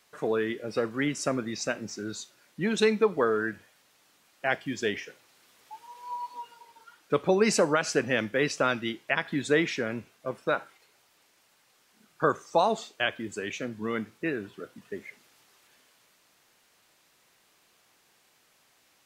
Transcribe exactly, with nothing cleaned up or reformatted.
carefully as I read some of these sentences using the word accusation. The police arrested him based on the accusation of theft. Her false accusation ruined his reputation.